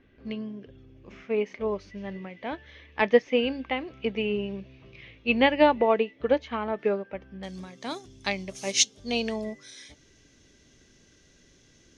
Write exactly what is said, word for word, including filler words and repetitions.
నింగ్ ఫేస్‌లో వస్తుందనమాట. At the same time ఇది ఇన్నర్‌గా బాడీకి కూడా చాలా ఉపయోగపడుతుందనమాట. అండ్ ఫస్ట్ నేను